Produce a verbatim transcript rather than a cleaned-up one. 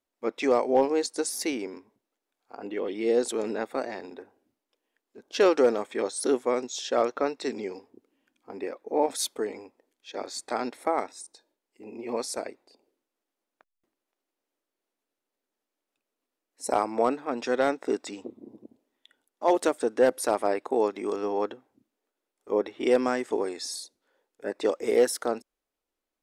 but you are always the same, and your years will never end. The children of your servants shall continue, and their offspring shall stand fast in your sight. Psalm one hundred thirty. Out of the depths have I called you, Lord. Lord, hear my voice. Let your ears consider